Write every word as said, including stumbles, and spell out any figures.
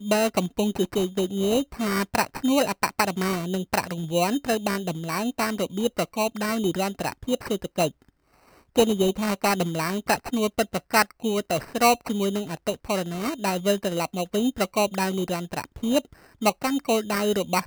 បើកំពុងជជែកវែកញែកថាប្រាក់ឈ្នួលអបបរមានិងប្រាក់រង្វាន់ត្រូវបានដំឡើងតាមរបៀបប្រកបដោយនិរន្តរភាពសេដ្ឋកិច្ចគេនិយាយថាការដំឡើងប្រាក់ឈ្នួលពិតប្រាកដគួរតែស្របជាមួយនឹងអតិផរណាដែលវិលត្រឡប់មកវិញប្រកបដោយនិរន្តរភាពមកកាន់គោលដៅរបស់